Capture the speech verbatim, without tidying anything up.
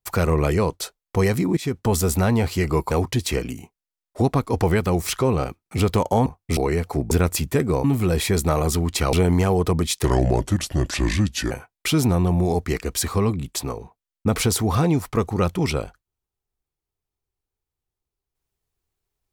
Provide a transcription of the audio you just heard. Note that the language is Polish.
w Karola J. pojawiły się po zeznaniach jego nauczycieli. Chłopak opowiadał w szkole, że to on żył Jakub. Z racji tego on w lesie znalazł ciało, że miało to być traumatyczne przeżycie. Przyznano mu opiekę psychologiczną. Na przesłuchaniu w prokuraturze